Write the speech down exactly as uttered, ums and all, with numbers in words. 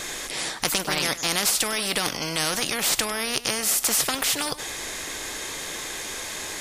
I think right. when you're in a story, you don't know that your story is dysfunctional.